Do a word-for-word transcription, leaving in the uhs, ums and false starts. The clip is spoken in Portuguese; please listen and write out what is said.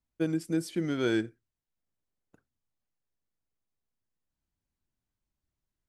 nesse, nesse filme, velho.